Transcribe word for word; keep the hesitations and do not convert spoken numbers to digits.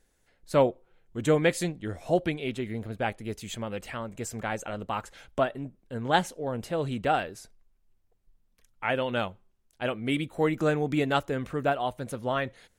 So with Joe Mixon, you're hoping A J Green comes back to get you some other talent, to get some guys out of the box. But in, unless or until he does, I don't know. I don't. Maybe Cordy Glenn will be enough to improve that offensive line.